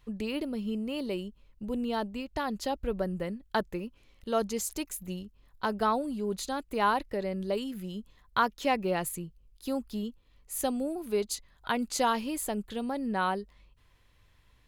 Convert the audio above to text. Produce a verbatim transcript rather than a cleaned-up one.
ਡੇਢ ਮਹੀਨੇ ਲਈ ਬੁਨਿਆਦੀ ਢਾਂਚਾ ਪ੍ਰਬੰਧਨ ਅਤੇ ਲਾਜਿਸਟਿਕਸ ਦੀ ਅਗਾਊਂ ਯੋਜਨਾ ਤਿਆਰ ਕਰਨ ਲਈ ਵੀ ਆਖਿਆ ਗਿਆ ਸੀ, ਕਿਉਂਕਿ ਸਮੂਹ ਵਿੱਚ ਅਣਚਾਹੇ ਸੰਕ੍ਰਮਣ ਨਾਲ